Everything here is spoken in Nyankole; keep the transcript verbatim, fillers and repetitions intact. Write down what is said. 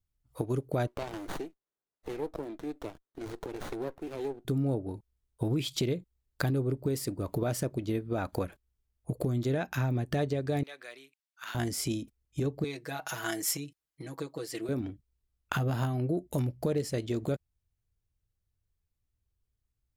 oburikwata ahansi reero computer nibukoresibwa kwihayo obutumwa obwo obuhikire kandi oburikwesigwa kubaasa kugira ebi bakora. Okwongyera aha mataagi agandi agari ahansi y'okwega ahansi n'okwekozirwemu abahangu omu kukoresa geography